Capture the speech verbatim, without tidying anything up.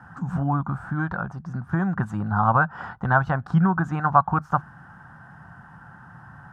wohl gefühlt, als ich diesen Film gesehen habe. Den habe ich ja im Kino gesehen und war kurz davor,